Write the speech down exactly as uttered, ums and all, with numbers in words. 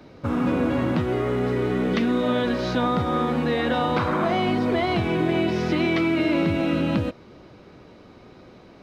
You are the song that always